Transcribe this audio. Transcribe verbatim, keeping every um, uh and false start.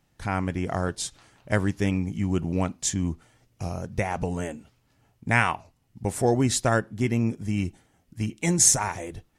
comedy, arts, everything you would want to uh, dabble in. Now, before we start getting the the inside